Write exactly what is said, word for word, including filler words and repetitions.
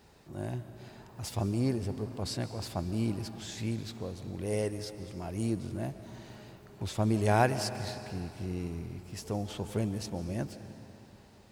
né? As famílias, a preocupação é com as famílias, com os filhos, com as mulheres, com os maridos, né? Com os familiares que, que, que, que estão sofrendo nesse momento.